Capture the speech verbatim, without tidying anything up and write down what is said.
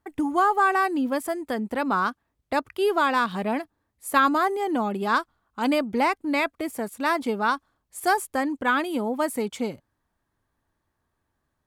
ઢુવાવાળા નિવસનતંત્રમાં ટપકીવાળા હરણ, સામાન્ય નોળિયા અને બ્લેક-નેપ્ડ સસલા જેવા સસ્તન પ્રાણીઓ વસે છે.